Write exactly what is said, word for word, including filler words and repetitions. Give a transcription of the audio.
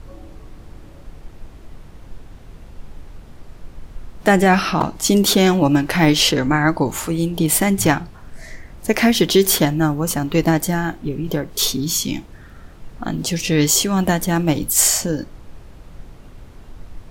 大家好，今天我们开始马尔谷福音第三讲。在开始之前呢，我想对大家有一点提醒，嗯，就是希望大家每次